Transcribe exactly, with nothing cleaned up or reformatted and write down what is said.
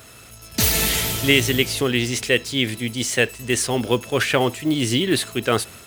Les élections législatives du dix-sept décembre prochain en Tunisie, le scrutin